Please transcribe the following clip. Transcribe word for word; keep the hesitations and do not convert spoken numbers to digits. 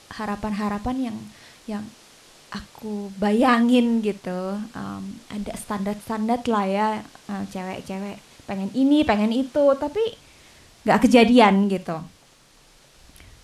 harapan-harapan yang yang aku bayangin gitu. Um, ada standar-standar lah ya, uh, cewek-cewek pengen ini, pengen itu, tapi nggak kejadian gitu.